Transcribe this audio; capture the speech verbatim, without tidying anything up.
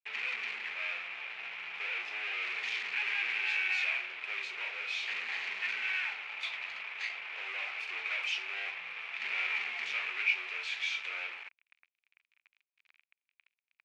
Some more um, original discs. Um,